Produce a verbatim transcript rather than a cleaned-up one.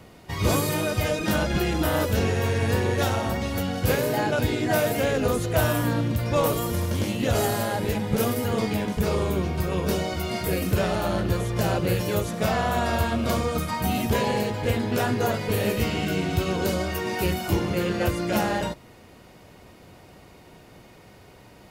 Con la eterna primavera de la vida y de los campos, y ya bien pronto, bien pronto vendrán los cabellos canos, y ve temblando aterido que cubre las caras.